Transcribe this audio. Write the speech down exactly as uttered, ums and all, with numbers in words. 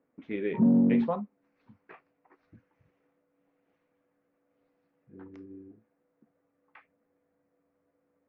Okay, next one.